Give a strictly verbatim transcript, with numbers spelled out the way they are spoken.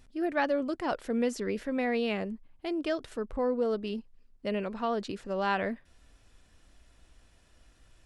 You had rather look out for misery for Marianne, and guilt for poor Willoughby, than an apology for the latter.